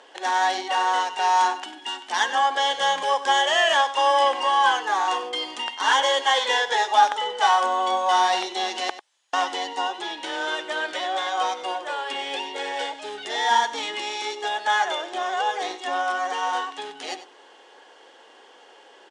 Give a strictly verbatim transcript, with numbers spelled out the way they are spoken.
Nairaka kanomene mukarera komona are nairebe gwakukao ainege ageto minyono newe wakuroire e adivito naronyo rechora